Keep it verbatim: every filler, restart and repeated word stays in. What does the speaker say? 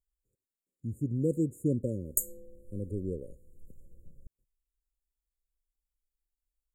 You should never jump out on a gorilla.